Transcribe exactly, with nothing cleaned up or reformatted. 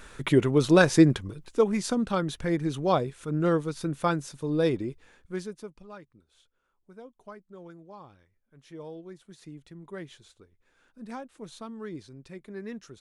Mercutio was less intimate, though he sometimes paid his wife, a nervous and fanciful lady, visits of politeness, without quite knowing why, and she always received him graciously, and had for some reason taken an interest